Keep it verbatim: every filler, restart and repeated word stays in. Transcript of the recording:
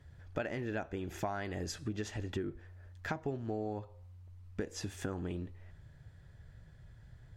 But it ended up being fine, as we just had to do a couple more bits of filming.